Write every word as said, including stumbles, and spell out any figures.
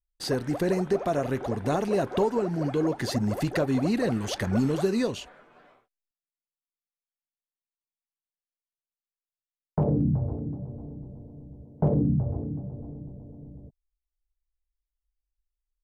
ser diferente para recordarle a todo el mundo lo que significa vivir en los caminos de Dios.